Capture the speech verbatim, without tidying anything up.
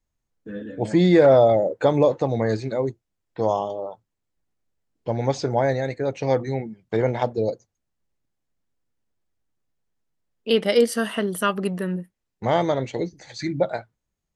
وفي آه، كام لقطة مميزين قوي بتوع بتوع ممثل معين يعني كده اتشهر بيهم تقريبا لحد دلوقتي. ايه ده؟ ايه الشرح الصعب جدا ده؟ ما ما انا مش هقول تفاصيل بقى.